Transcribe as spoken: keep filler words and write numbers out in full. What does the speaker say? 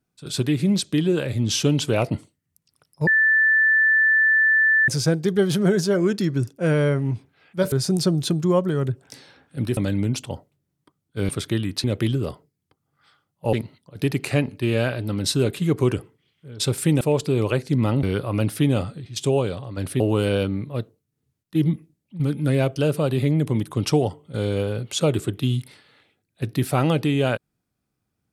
Så, så det er hendes billede af hendes søns verden. Oh. Interessant. Det bliver vi simpelthen nødt til at uddybet. Øh, hvad er det, sådan som, som du oplever det? Jamen, det er, at man mønstrer øh, forskellige ting og billeder. Og, og det, det kan, det er, at når man sidder og kigger på det, øh, så finder forstedet jo rigtig mange, øh, og man finder historier, og man finder... Og, øh, og det, når jeg er glad for, at det er hængende på mit kontor, øh, så er det fordi, at det fanger det, jeg